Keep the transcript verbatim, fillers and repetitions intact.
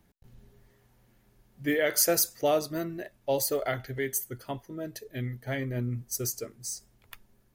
The excess plasmin also activates the complement and kynuren systems.